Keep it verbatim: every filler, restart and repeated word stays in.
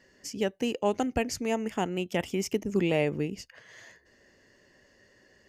Γιατί όταν παίρνεις μια μηχανή και αρχίζεις και τη δουλεύεις,